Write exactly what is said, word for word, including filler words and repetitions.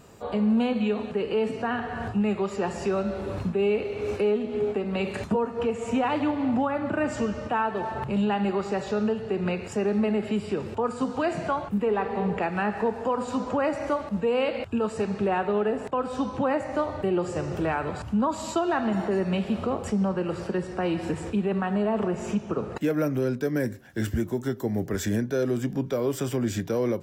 en medio de esta negociación de el T-MEC, porque si hay un buen resultado en la negociación del T-MEC, será en beneficio, por supuesto, de la Concanaco, por supuesto, de los empleadores, por supuesto, de los empleados, no solamente de México, sino de los tres países y de manera recíproca. Y hablando del T-MEC, explicó que como presidenta de los diputados ha solicitado la